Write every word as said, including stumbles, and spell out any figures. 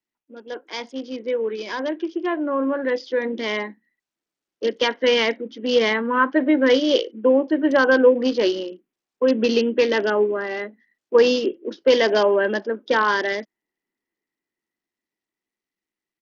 मतलब ऐसी चीजें हो रही हैं। अगर किसी का नॉर्मल रेस्टोरेंट है या कैफे है, कुछ भी है, वहां पे भी भाई दो से तो ज्यादा लोग ही चाहिए। कोई बिलिंग पे लगा हुआ है, कोई उस पे लगा हुआ है, मतलब क्या आ रहा है।